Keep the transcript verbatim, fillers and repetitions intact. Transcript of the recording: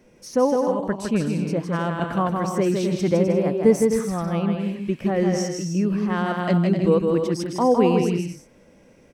So opportune to have a conversation today at this time because you have a new book, which is always